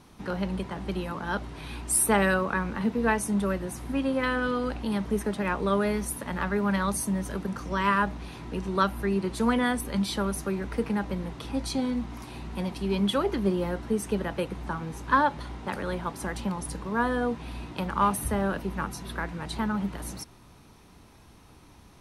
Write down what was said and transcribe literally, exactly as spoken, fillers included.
Go ahead and get that video up. So um, I hope you guys enjoyed this video, and please go check out Lois and everyone else in this open collab. We'd love for you to join us and show us what you're cooking up in the kitchen. And if you enjoyed the video, please give it a big thumbs up. That really helps our channels to grow. And also, if you've not subscribed to my channel, hit that subscribe